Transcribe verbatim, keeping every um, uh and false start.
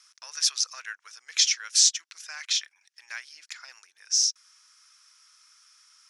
All this was uttered with a mixture of stupefaction and naive kindliness.